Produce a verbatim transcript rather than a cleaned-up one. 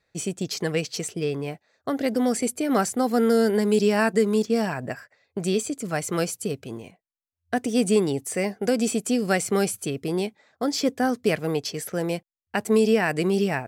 десятичного исчисления, он придумал систему, основанную на мириады-мириадах, десять в восьмой степени. От единицы до десяти в восьмой степени он считал первыми числами, от мириады-мириад